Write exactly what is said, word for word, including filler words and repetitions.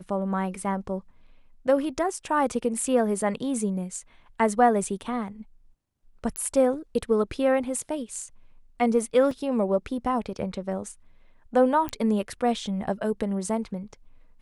follow my example, though he does try to conceal his uneasiness as well as he can. But still it will appear in his face, and his ill humour will peep out at intervals, though not in the expression of open resentment,